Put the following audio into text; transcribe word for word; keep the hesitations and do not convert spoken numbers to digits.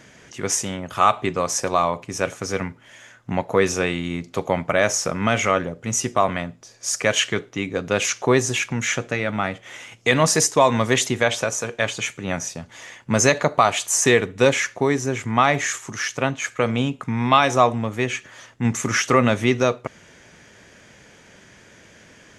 tipo assim, rápido, ou sei lá, ou quiser fazer uma coisa e estou com pressa. Mas olha, principalmente, se queres que eu te diga das coisas que me chateia mais, eu não sei se tu alguma vez tiveste essa, esta experiência, mas é capaz de ser das coisas mais frustrantes para mim que mais alguma vez me frustrou na vida.